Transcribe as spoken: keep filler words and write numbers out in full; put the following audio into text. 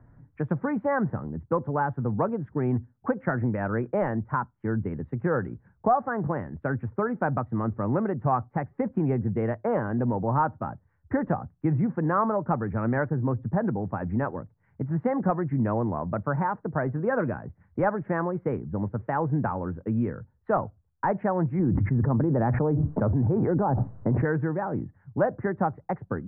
Just a free Samsung that's built to last with a rugged screen, quick charging battery, and top-tier data security. Qualifying plans start at just thirty-five bucks a month for unlimited talk, text, fifteen gigs of data, and a mobile hotspot. Pure Talk gives you phenomenal coverage on America's most dependable five G network. It's the same coverage you know and love, but for half the price of the other guys. The average family saves almost one thousand dollars a year. So, I challenge you to choose a company that actually doesn't hate your guts and shares your values. Let Pure Talk's expert